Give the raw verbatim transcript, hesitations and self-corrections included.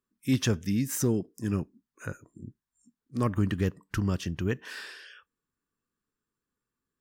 each of these. So, you know, uh, not going to get too much into it.